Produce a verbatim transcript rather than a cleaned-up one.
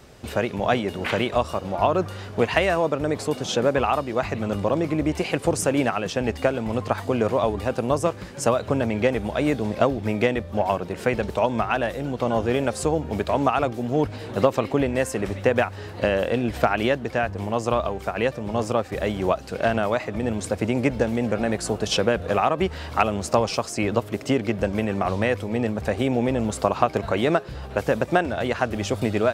فريق مؤيد وفريق آخر معارض. والحقيقة هو برنامج صوت الشباب العربي واحد من البرامج اللي بيتيح الفرصة لينا علشان نتكلم ونطرح كل الرؤى ووجهات النظر، سواء كنا من جانب مؤيد أو من جانب معارض. الفايدة بتعم على المتناظرين نفسهم وبتعم على الجمهور، إضافة لكل الناس اللي بتتابع الفعاليات بتاعة المناظرة أو فعاليات المناظرة في أي وقت. أنا واحد من المستفيدين جدا من برنامج صوت الشباب العربي على المستوى الشخصي، ضاف لي كتير جدا من المعلومات ومن المفاهيم ومن المصطلحات القيمة. بتمنى أي حد بيشوفني دلوقتي